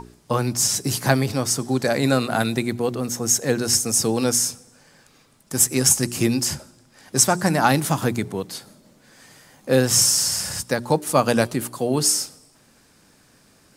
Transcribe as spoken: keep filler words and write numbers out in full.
Und ich kann mich noch so gut erinnern an die Geburt unseres ältesten Sohnes, das erste Kind. Es war keine einfache Geburt. Es, der Kopf war relativ groß.